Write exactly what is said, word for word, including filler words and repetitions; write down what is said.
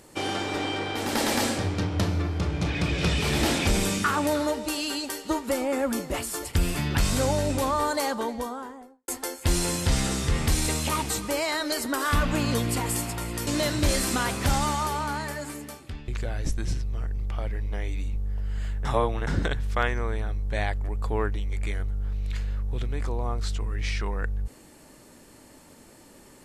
I wanna be the very best, like no one ever was. To catch them is my real test, them is my cause. Hey guys, this is Martin Potter ninety. Oh, finally I'm back recording again. Well, to make a long story short,